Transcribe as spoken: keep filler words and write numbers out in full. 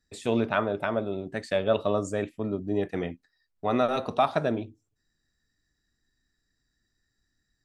الشغل اتعمل اتعمل والإنتاج شغال خلاص زي الفل والدنيا تمام. وأنا قطاع خدمي.